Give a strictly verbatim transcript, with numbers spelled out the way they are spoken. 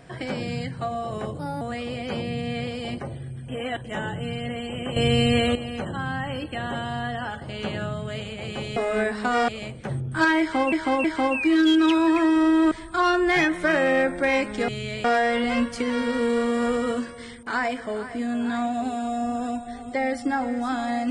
Hey ho, hey, yeah, yeah, hey, hi, yeah, hey, oh, hey, or hi. I hope, hope, hope you know I'll never break your heart in two. I hope you know there's no one